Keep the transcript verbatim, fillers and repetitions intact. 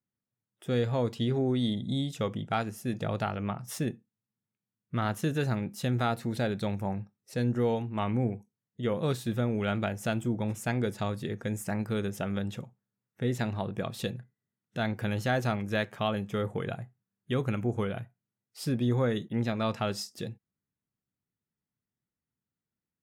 最后鹈鹕以一十九比八十四吊打了马刺。马刺这场先发出赛的中锋 Sandro Mamu 有二十分五篮板三助攻三个抄截跟三颗的三分球，非常好的表现。但可能下一场 Zach Collins 就会回来，也有可能不回来，势必会影响到他的时间。